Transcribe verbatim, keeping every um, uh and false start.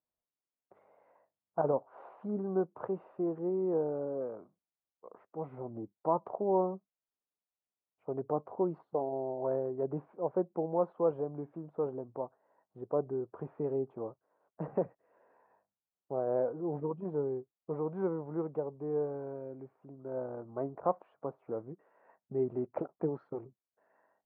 Alors, film préféré, heu, bah, je pense que j'en ai pas trop, hein. J'en ai pas trop, ils sont ouais, il y a des f en fait, pour moi, soit j'aime le film, soit je l'aime pas. J'ai pas de préféré, tu vois? Ouais, aujourd'hui, je aujourd'hui, j'avais voulu regarder, heu, le film, heu, Minecraft, je sais pas si tu l'as vu, mais il est éclaté au sol.